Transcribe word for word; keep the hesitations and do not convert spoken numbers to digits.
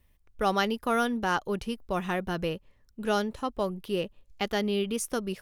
প্ৰমাণীকৰণ বা অধিক পঢ়াৰ বাবে গ্ৰন্থপজ্ঞে এটা নিৰ্দিষ্ট বিষয়